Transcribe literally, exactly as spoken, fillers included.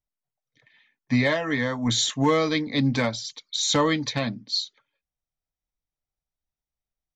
The area was swirling in dust so intense